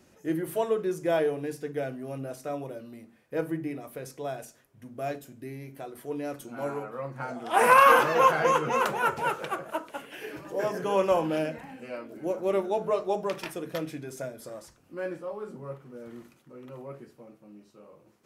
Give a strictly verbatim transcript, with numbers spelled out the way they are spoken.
If you follow this guy on Instagram, you understand what I mean. Every day in a first class. Dubai today, California tomorrow. Nah, wrong handle. What's going on, man? Yeah. What what what brought what brought you to the country this time, Sauce? Man, it's always work, man. But you know, work is fun for me, so